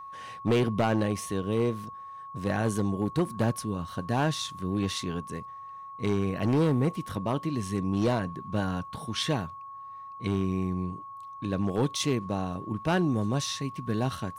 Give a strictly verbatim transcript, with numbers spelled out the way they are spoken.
מאיר בנאי סירב, ואז אמרו, טוב, דץ הוא החדש, והוא ישיר את זה. אני האמת התחברתי לזה מיד, בתחושה, למרות שבאולפן ממש הייתי בלחץ,